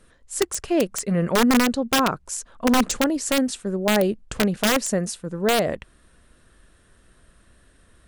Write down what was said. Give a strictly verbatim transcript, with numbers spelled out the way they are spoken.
Six cakes in an ornamental box, only twenty cents for the white, twenty-five cents for the red.